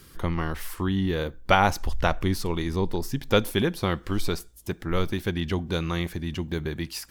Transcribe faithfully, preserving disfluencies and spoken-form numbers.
comme un free euh, pass pour taper sur les autres aussi. Puis Todd Phillips, c'est un peu ce type-là. Il fait des jokes de nains, il fait des jokes de bébés qui se